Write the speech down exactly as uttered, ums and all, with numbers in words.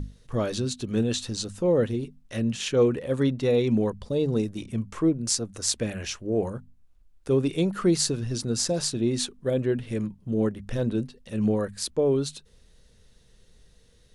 Prizes diminished his authority and showed every day more plainly the imprudence of the Spanish War, though the increase of his necessities rendered him more dependent and more exposed